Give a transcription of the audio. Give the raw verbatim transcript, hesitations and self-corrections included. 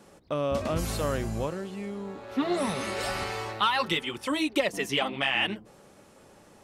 Uh, I'm sorry, what are you? Hmm. I'll give you three guesses, young man.